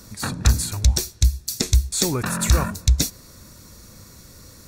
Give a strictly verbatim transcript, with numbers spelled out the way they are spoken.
and so, and so on. So let's travel.